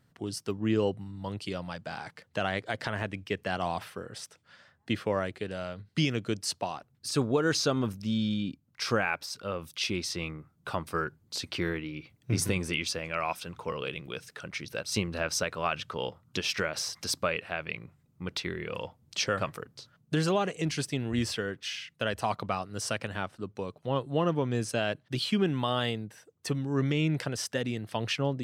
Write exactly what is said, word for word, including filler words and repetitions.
was the real monkey on my back that I, I kind of had to get that off first before I could uh, be in a good spot. So what are some of the traps of chasing comfort, security, these mm-hmm. things that you're saying are often correlating with countries that seem to have psychological distress despite having material sure. comforts? There's a lot of interesting research that I talk about in the second half of the book. One, one of them is that the human mind, to remain kind of steady and functional, the